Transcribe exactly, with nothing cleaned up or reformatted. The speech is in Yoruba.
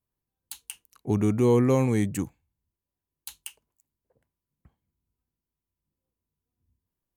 òdòdó ọlọ́run ejò.